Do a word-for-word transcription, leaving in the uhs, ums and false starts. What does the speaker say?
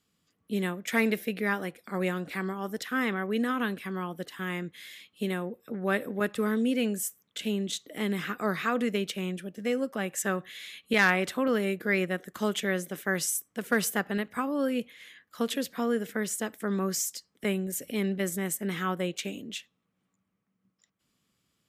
you know, trying to figure out, like, are we on camera all the time? Are we not on camera all the time? You know, what what do our meetings change, and how, or how do they change? What do they look like? So, yeah, I totally agree that the culture is the first the first step, and it probably culture is probably the first step for most things in business and how they change.